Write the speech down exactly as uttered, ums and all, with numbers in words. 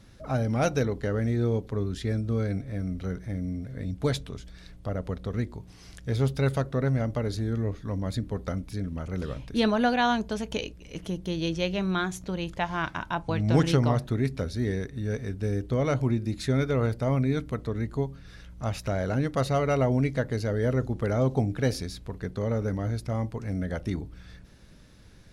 además de lo que ha venido produciendo en, en, en, en impuestos para Puerto Rico. Esos tres factores me han parecido los, los más importantes y los más relevantes. Y hemos logrado entonces que, que, que lleguen más turistas a, a Puerto Mucho Rico. Muchos más turistas, sí. De todas las jurisdicciones de los Estados Unidos, Puerto Rico hasta el año pasado era la única que se había recuperado con creces, porque todas las demás estaban por, en negativo.